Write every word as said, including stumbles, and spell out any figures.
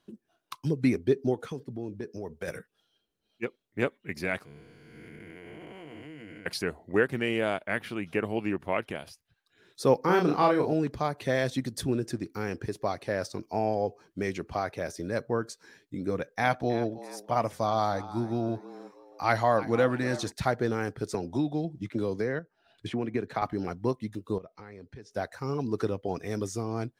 I'm gonna be a bit more comfortable and a bit more better. Yep, yep, exactly. Dexter, where can they uh, actually get a hold of your podcast? So I'm an audio only podcast. You can tune into the I Am Pissed podcast on all major podcasting networks. You can go to Apple, Apple Spotify, Spotify, Google, iHeart, whatever it is. Just type in I Am Pissed on Google. You can go there. If you want to get a copy of my book, you can go to I am pissed dot com, look it up on Amazon.